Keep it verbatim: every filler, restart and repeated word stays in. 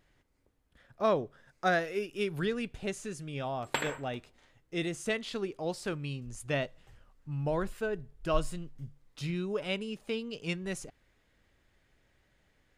Oh, uh, it, it really pisses me off that, like, it essentially also means that Martha doesn't do anything in this